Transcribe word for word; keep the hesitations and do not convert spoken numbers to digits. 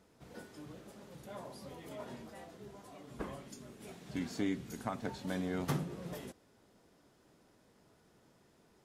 So you see the context menu.